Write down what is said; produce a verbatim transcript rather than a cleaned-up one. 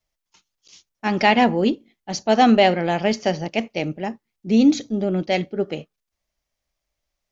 Encara avui es poden veure les restes d'aquest temple dins d'un hotel proper.